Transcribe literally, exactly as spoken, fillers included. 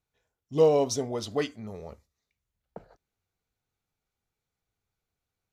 loves and was waiting on.